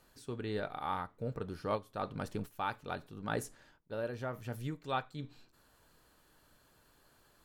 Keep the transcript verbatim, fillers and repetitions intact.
sobre a, a compra dos jogos e tal, mas tem um F A Q lá e tudo mais. A galera já, já viu que lá que